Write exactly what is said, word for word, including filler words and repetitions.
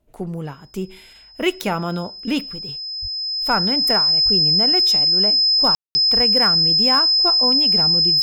cumulati richiamano liquidi. Fanno entrare quindi nelle cellule quasi tre grammi di acqua ogni grammo di